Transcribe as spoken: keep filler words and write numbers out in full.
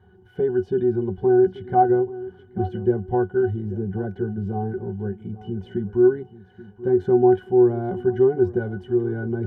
favorite cities on the planet, Chicago. Mister Dev Parker, he's the director of design over at eighteenth Street Brewery. Thanks so much for uh, for joining us, Dev. It's really uh, nice